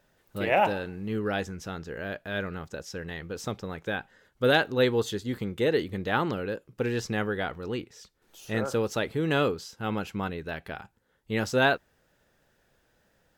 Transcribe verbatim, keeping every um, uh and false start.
like yeah. the New Rising Sons, or I, I don't know if that's their name, but something like that. But that label's just, you can get it, you can download it, but it just never got released. Sure. And so it's like, who knows how much money that got, you know? So that